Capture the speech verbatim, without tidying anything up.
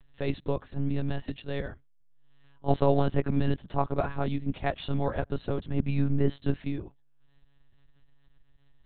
Facebook, send me a message there. Also, I want to take a minute to talk about how you can catch some more episodes. Maybe you missed a few.